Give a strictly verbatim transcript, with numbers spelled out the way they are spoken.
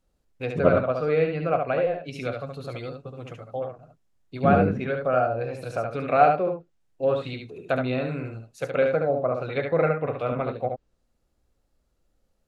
Este, me la paso bien yendo a la playa y si vas con tus amigos, pues mucho mejor, ¿no? Igual sirve para desestresarte un rato o si también se presta como para salir a correr por todo el malecón.